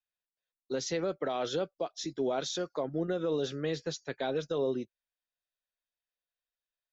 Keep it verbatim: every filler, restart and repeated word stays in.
La seva prosa pot situar-se com una de les més destacades de la literatura.